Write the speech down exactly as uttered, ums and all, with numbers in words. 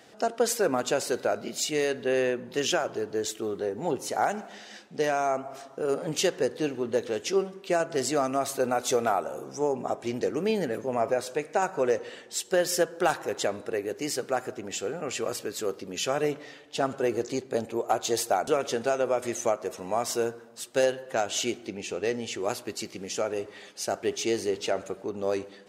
Dar păstrăm această tradiție de deja de destul de mulți ani de a uh, începe Târgul de Crăciun chiar de ziua noastră națională. Vom aprinde luminile, vom avea spectacole, sper să placă ce am pregătit, să placă timișorenilor și oaspeților Timișoarei ce am pregătit pentru acest an. Ziua centrală va fi foarte frumoasă, sper ca și timișorenii și oaspeții Timișoarei să aprecieze ce am făcut noi